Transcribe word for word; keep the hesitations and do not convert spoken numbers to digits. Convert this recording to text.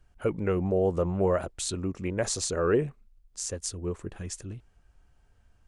"Hope no more than more absolutely necessary," said Sir Wilfrid hastily.